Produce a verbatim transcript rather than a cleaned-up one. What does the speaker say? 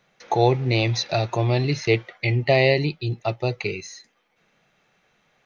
Code names are commonly set entirely in uppercase.